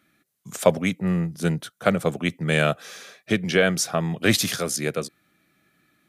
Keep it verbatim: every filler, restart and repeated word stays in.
Favoriten sind keine Favoriten mehr. Hidden Gems haben richtig rasiert. Also